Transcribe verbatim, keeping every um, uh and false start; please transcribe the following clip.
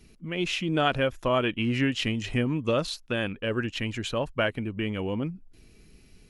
May she not have thought it easier to change him thus than ever to change herself back into being a woman?